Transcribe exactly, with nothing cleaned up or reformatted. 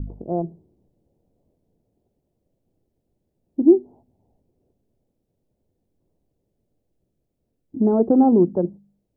سؤال. Não, eu tô na luta.